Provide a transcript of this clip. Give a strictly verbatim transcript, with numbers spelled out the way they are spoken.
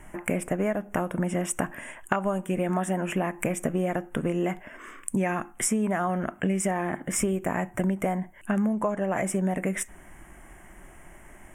lääkkeistä vierottautumisesta, avoin kirja masennuslääkkeistä vierottuville. Ja siinä on lisää siitä, että miten mun kohdalla esimerkiksi